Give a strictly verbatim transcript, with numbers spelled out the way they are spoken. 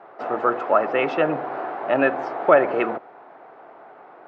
for virtualization, and it's quite a capable